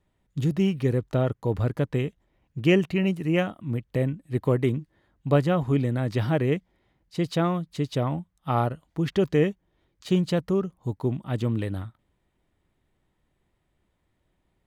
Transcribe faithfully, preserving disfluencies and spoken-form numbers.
ᱡᱩᱫᱤ ᱜᱨᱮᱯᱷᱛᱟᱨ ᱠᱚᱵᱷᱟᱨ ᱠᱟᱛᱮ ᱜᱮᱞ ᱴᱤᱲᱤᱡ ᱨᱮᱭᱟᱜ ᱢᱤᱫᱴᱮᱱ ᱨᱮᱠᱚᱨᱰᱤᱝ ᱵᱟᱡᱟᱣ ᱦᱩᱭ ᱞᱮᱱᱟ ᱡᱟᱦᱟᱸᱨᱮ ᱪᱮᱸᱪᱟᱣ ᱪᱮᱸᱪᱟᱣ ᱟᱨ ᱯᱩᱥᱴᱟᱹᱣᱛᱮ ᱪᱷᱤᱝᱪᱷᱟᱹᱛᱩᱨ ᱦᱩᱠᱩᱢ ᱟᱸᱡᱚᱢ ᱞᱮᱱᱟ ᱾